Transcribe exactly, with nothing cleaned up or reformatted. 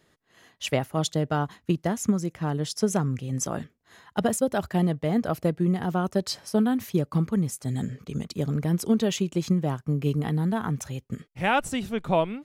Schwer vorstellbar, wie das musikalisch zusammengehen soll. Aber es wird auch keine Band auf der Bühne erwartet, sondern vier Komponistinnen, die mit ihren ganz unterschiedlichen Werken gegeneinander antreten. Herzlich willkommen